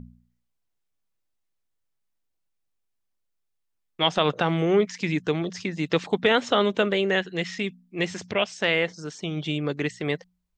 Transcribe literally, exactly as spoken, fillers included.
Nossa, ela tá muito esquisita, muito esquisita. Eu fico pensando também ne- nesse, nesses processos, assim, de emagrecimento.